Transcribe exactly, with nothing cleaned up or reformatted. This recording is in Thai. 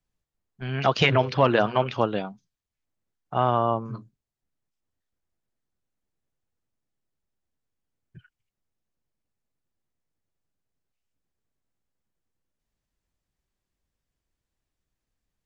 อืมโอเคนมถั่วเหลืองนมถั่วเหลืองเอ่อ